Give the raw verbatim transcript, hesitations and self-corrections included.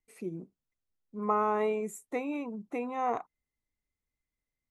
Enfim, mas tem tem a